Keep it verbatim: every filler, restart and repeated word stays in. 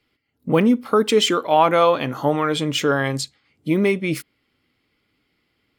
When you purchase your auto and homeowners insurance, you may be